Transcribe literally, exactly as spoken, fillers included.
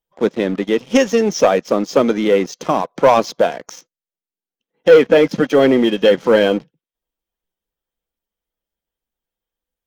with him to get his insights on some of the A's top prospects. Hey, thanks for joining me today, friend.